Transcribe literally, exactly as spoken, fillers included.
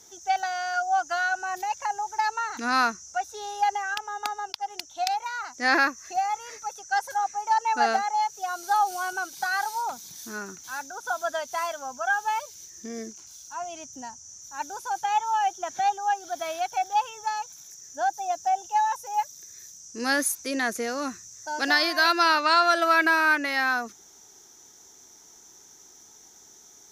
પેલા ઓગામાં નાખ્યા લુગડામાં હા પછી એને આમ આમ આમ કરીને ખેરા હા ખેરીને પછી કચરો પડ્યો ને વધારે તી આમ જાઉં આમ આમ તારવું હા આ ડૂસો બધો તારવો બરોબર હમ આવી રીતના આ ડૂસો તારવો એટલે તેલ હોય બધા હેઠે બેહી જાય જો તો એ તેલ કેવા છે મસ્તીના છે હો પણ આ તો આમાં વાવલવાના ને